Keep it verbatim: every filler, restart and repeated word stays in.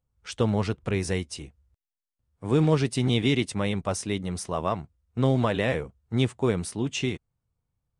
что может произойти. Вы можете не верить моим последним словам, но умоляю, ни в коем случае